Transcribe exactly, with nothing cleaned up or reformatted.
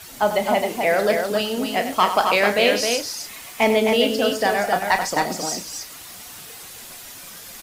of the Heavy Airlift Wing at Papa Air Base and the NATO Center of Excellence.